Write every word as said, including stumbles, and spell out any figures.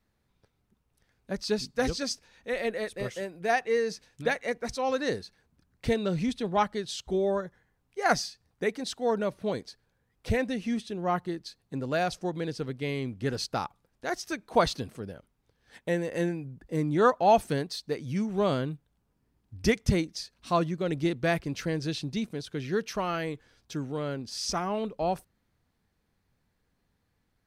That's just that's yep. just and and, and and that is that that's all it is. Can the Houston Rockets score? Yes, they can score enough points. Can the Houston Rockets in the last four minutes of a game get a stop? That's the question for them. And and and your offense that you run dictates how you're going to get back in transition defense because you're trying to run sound off